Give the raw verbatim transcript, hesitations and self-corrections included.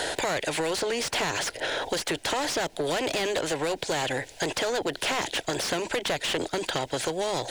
Part of Rosalie's task was to toss up one end of the rope ladder until it would catch on some projection on top of the wall.